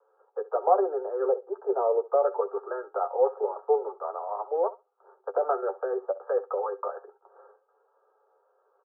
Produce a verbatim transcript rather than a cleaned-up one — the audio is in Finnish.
että Marinin ei ole ikinä ollut tarkoitus lentää Osloon sunnuntaina aamulla, ja tämä myös seikka oikaisi.